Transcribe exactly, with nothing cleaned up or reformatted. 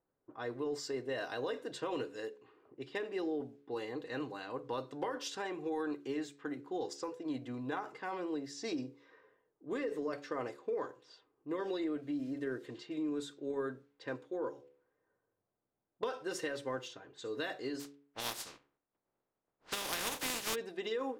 I will say that. I like the tone of it. It can be a little bland and loud, but the march time horn is pretty cool. Something you do not commonly see with electronic horns. Normally it would be either continuous or temporal. But this has march time, so that is awesome. So I hope you enjoyed the video.